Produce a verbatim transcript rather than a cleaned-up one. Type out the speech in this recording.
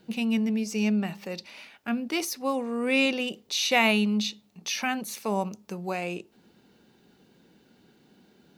thinking in the museum method, and this will really change, transform the way